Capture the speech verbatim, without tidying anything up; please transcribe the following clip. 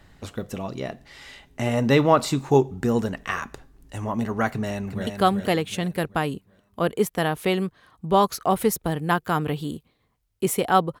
script at all yet. And they want to, quote, build an app and want me to recommend... come collection कर पाई और इस तरह film box office पर नाकाम रही. इसे अब